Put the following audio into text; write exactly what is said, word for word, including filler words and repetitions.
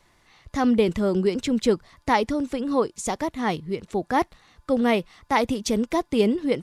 Thăm đền thờ Nguyễn Trung Trực tại thôn Vĩnh Hội, xã Cát Hải, huyện Phù Cát. Cùng ngày, tại thị trấn Cát Tiến, huyện